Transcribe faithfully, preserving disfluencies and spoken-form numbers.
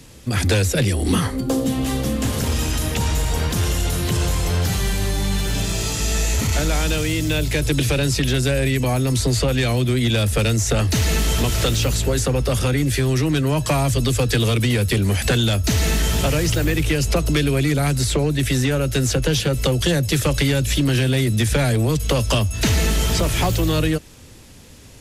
أحداث اليوم. العناوين: الكاتب الفرنسي الجزائري معلم صنصال يعود إلى فرنسا. مقتل شخص وإصابة آخرين في هجوم وقع في الضفة الغربية المحتلة. الرئيس الأمريكي يستقبل ولي العهد السعودي في زيارة ستشهد توقيع اتفاقيات في مجالي الدفاع والطاقة. صفحتنا رياضية.